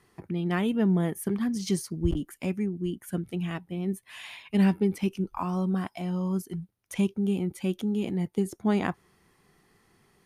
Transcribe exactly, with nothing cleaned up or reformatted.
happening, not even months, sometimes it's just weeks. Every week something happens, and I've been taking all of my L's and taking it and taking it, and at this point, I